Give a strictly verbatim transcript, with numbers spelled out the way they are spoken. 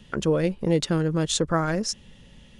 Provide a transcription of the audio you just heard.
joy in a tone of much surprise.